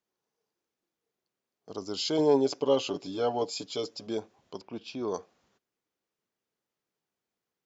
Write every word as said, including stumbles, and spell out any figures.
разрешение не спрашивают я вот сейчас тебе подключила